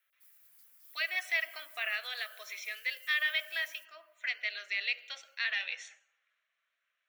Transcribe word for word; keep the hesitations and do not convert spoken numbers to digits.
Puede ser comparado a la posición del árabe clásico frente a los dialectos árabes.